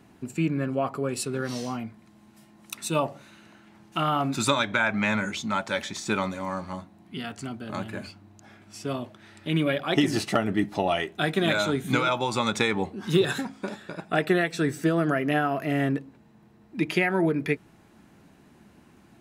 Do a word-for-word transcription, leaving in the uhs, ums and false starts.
and feed and then walk away so they're in a line. So, um, so it's not like bad manners not to actually sit on the arm, huh? Yeah, it's not bad okay. manners. So anyway, I he's can, just trying to be polite. I can yeah. actually feel, no elbows on the table. Yeah, I can actually feel him right now, and the camera wouldn't pick.